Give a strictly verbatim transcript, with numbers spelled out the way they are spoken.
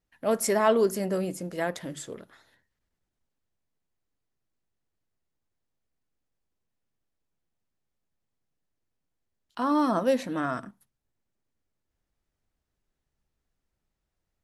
然后其他路径都已经比较成熟了。啊，为什么啊？